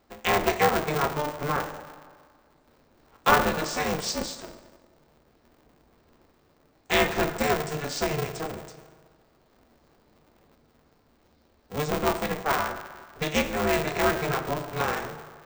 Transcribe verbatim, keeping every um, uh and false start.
and the arrogant are both blind. Under the same system, and condemned to the same eternity. Wisdom five. The ignorant and the arrogant are both blind,